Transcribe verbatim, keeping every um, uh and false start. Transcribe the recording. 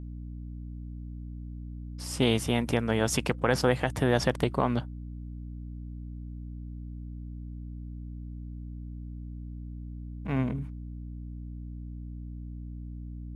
Sí, sí, entiendo yo. Así que por eso dejaste de hacer taekwondo. Mm.